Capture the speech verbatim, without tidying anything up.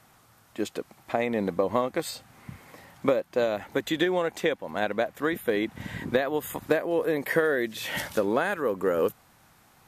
just a pain in the bohunkus. But uh, but you do want to tip them at about three feet. That will that will encourage the lateral growth.